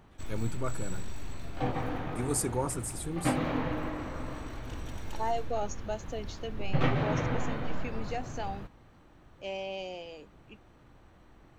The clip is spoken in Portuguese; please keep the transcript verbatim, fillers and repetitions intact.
É muito bacana. E você gosta desses filmes? Ah, eu gosto bastante também. Eu gosto bastante de filmes de ação. É...